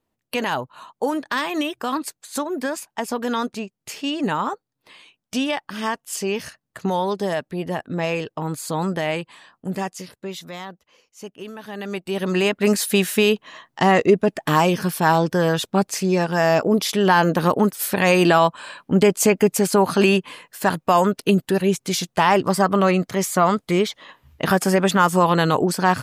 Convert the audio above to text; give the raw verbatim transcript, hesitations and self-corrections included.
Genau. Und eine ganz besonders, eine sogenannte Tina, die hat sich gemeldet bei der Mail on Sunday und hat sich beschwert, sie immer mit ihrem Lieblingsfifi äh, über die Eichenfelder spazieren und schlendern und freilassen. Und jetzt sagen sie so ein bisschen verbannt in touristischen Teil, was aber noch interessant ist. Ich habe das eben schnell vorne noch ausrechnen